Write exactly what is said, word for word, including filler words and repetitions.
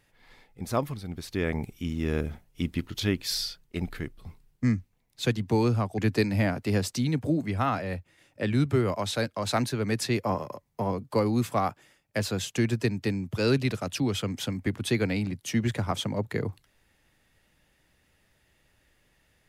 en samfundsinvestering i, øh, i biblioteksindkøbet. Mm. Så de både har ruttet den her, det her stigende brug, vi har af, af lydbøger, og, og samtidig være med til at, at gå ud fra, altså støtte den, den brede litteratur, som, som bibliotekerne egentlig typisk har haft som opgave.